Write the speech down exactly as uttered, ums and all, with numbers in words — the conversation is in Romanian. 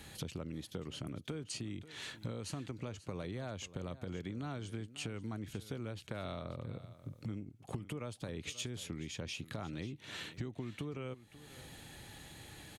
și la Ministerul Sănătății, s-a întâmplat și pe la Iași, pe la pelerinaj, deci manifestările astea, cultura asta a excesului și a șicanei, e o cultură